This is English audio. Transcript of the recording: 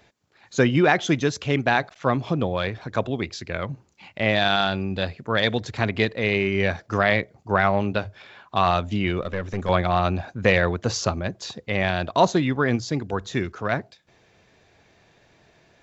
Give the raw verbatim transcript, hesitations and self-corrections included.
So you actually just came back from Hanoi a couple of weeks ago, and were able to kind of get a gra- ground uh, view of everything going on there with the summit. And also you were in Singapore too, correct?